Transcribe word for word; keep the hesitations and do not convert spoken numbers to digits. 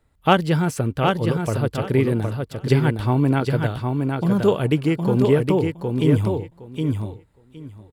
ᱟᱨ ᱡᱟᱦᱟᱸ ᱥᱟᱱᱛᱟᱲ ᱚᱞᱚᱜ ᱯᱟᱲᱦᱟᱣ ᱪᱟᱹᱠᱨᱤ ᱨᱮᱱᱟᱜ ᱡᱟᱦᱟᱸ ᱴᱷᱟᱶ ᱢᱮᱱᱟᱜ ᱟᱠᱟᱫᱟ ᱚᱱᱟ ᱫᱚ ᱟᱹᱰᱤ ᱜᱮ ᱠᱚᱢ ᱜᱮᱭᱟ ᱛᱚ ᱤᱧᱦᱚᱸ ᱤᱧᱦᱚᱸ